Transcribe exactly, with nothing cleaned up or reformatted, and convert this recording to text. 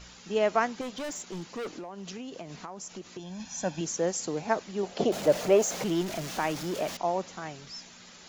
The advantages include laundry and housekeeping services to help you keep the place clean and tidy at all times.